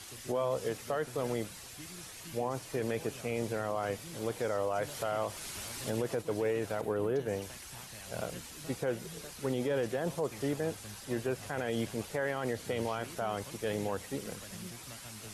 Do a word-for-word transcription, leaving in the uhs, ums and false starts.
Well, it starts when we want to make a change in our life and look at our lifestyle and look at the way that we're living. Um, because when you get a dental treatment, you're just kind of, you can carry on your same lifestyle and keep getting more treatment.